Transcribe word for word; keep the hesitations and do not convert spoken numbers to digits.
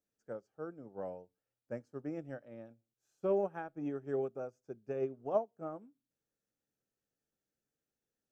discuss her new role. Thanks for being here, Ann. So happy you're here with us today. Welcome.